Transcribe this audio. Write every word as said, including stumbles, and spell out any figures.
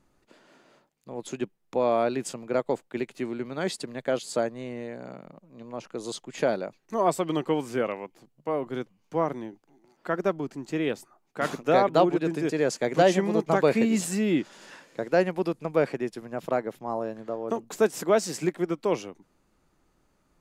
Ну вот, судя по лицам игроков коллектива Luminosity, мне кажется, они немножко заскучали. Ну, особенно Колдзера. Вот Павел говорит, парни, когда будет интересно? Когда, когда будет, будет интерес? Когда Почему они будут на Б ходить? Когда они будут на Б ходить? У меня фрагов мало, я недоволен. Ну, кстати, согласись, Ликвиды тоже